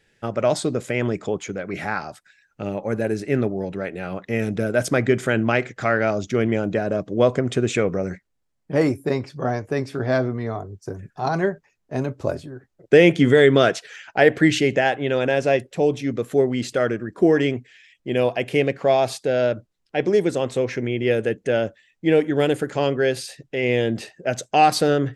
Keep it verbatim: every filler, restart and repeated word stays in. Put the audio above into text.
uh, but also the family culture that we have. Uh, or that is in the world right now. And uh, that's my good friend, Mike Cargyle, has joined me on Dad Up. Welcome to the show, brother. Hey, thanks, Brian. Thanks for having me on. It's an honor and a pleasure. Thank you very much. I appreciate that. You know, and as I told you before we started recording, you know, I came across, uh, I believe it was on social media that, uh, you know, you're running for Congress, and that's awesome.